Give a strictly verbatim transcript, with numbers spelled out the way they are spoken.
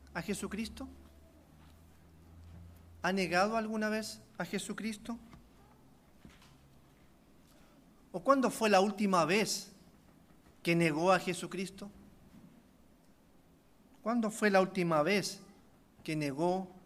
a Jesucristo? ¿Ha negado alguna vez a Jesucristo? ¿O cuándo fue la última vez que negó a Jesucristo? ¿Cuándo fue la última vez que negó